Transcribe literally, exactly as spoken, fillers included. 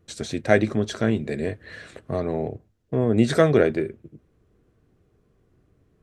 したし、大陸も近いんでね、あの、うん、にじかんぐらいで